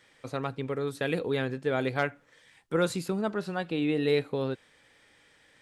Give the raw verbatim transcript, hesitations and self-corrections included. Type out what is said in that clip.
pasar más tiempo en redes sociales, obviamente te va a alejar. Pero si sos una persona que vive lejos,